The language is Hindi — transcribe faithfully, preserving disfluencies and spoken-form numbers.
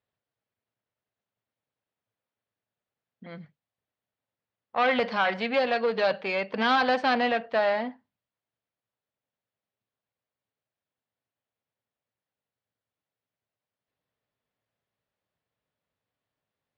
हुँ। और लेथार्जी भी अलग हो जाती है, इतना आलस आने लगता है।